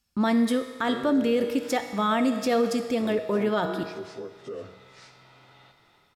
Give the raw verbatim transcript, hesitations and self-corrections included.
മഞ്ജു അല്പം ദീർഘിച്ച വാണിജ്യൗചിത്യങ്ങൾ ഒഴിവാക്കി.